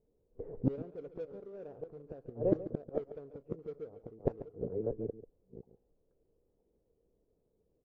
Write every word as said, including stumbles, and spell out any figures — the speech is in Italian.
Durante la sua carriera ha cantato in ottantacinque teatri italiani.